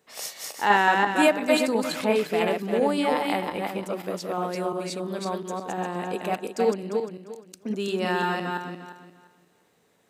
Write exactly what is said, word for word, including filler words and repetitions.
Uh, die heb ik dus toen gegeven. En het mooie, en ik vind het ook best wel heel bijzonder, want uh, ik heb toen die... Uh,